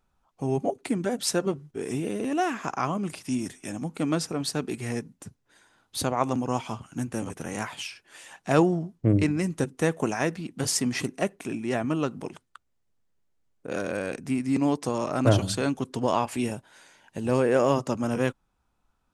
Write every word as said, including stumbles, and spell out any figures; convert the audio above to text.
هو ممكن بقى بسبب هي هي لها عوامل كتير، يعني ممكن مثلا بسبب اجهاد، بسبب عدم راحة ان انت ما بتريحش، او مم. ان انت بتاكل عادي بس مش الاكل اللي يعمل لك بلك. آه، دي دي نقطة انا فاهمك. شخصيا كنت بقع فيها، اللي هو ايه، اه طب ما انا باكل